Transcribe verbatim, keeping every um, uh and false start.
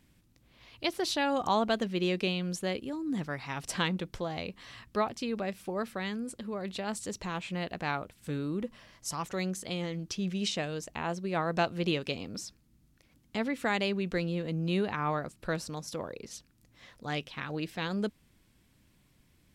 It's a show all about the video games that you'll never have time to play, brought to you by four friends who are just as passionate about food, soft drinks, and T V shows as we are about video games. Every Friday, we bring you a new hour of personal stories, like how we found the